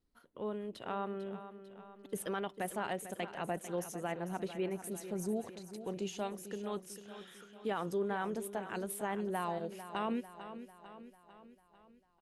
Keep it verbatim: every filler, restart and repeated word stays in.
und ähm, ist immer noch besser, als direkt arbeitslos zu sein. Dann habe ich wenigstens versucht und die Chance genutzt. Ja, und so nahm das dann alles seinen Lauf. Ähm,